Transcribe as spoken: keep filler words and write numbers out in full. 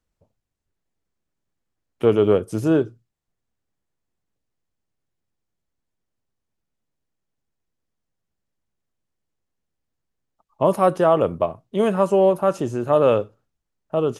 对对对，只是好像他家人吧，因为他说他其实他的他的